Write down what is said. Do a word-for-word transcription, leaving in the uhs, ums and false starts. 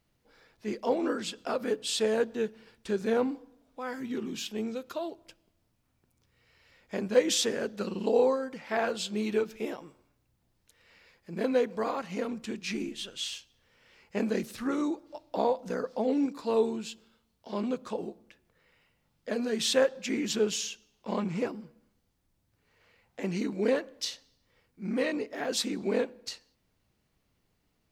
The owners of it said to them, "Why are you loosening the colt?" And they said, "The Lord has need of him." And then they brought him to Jesus. And they threw all their own clothes on the colt. And they set Jesus on him. And he went, many, as he went,